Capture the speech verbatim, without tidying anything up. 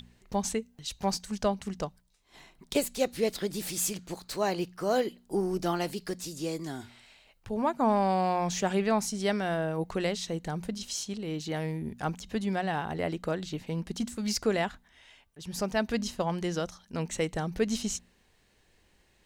penser. Je pense tout le temps, tout le temps. Qu'est-ce qui a pu être difficile pour toi à l'école ou dans la vie quotidienne ? Pour moi, quand je suis arrivée en sixième euh, au collège, ça a été un peu difficile et j'ai eu un petit peu du mal à aller à l'école. J'ai fait une petite phobie scolaire. Je me sentais un peu différente des autres, donc ça a été un peu difficile.